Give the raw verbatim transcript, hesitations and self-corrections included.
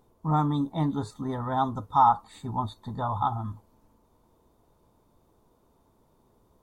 Roaming endlessly around the park, she wants to go home.